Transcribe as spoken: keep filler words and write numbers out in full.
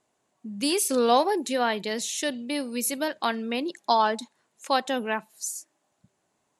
These lower dividers should be visible on many old photographs.